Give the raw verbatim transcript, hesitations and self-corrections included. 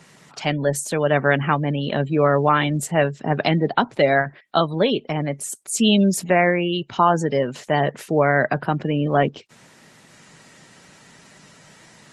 ten lists or whatever, and how many of your wines have, have ended up there of late. And it seems very positive that for a company like